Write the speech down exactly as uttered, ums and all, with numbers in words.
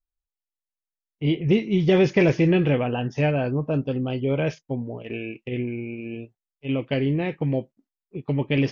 Y, di- y ya ves que las tienen rebalanceadas, ¿no? Tanto el Mayoras como el, el, el Ocarina, como, como que les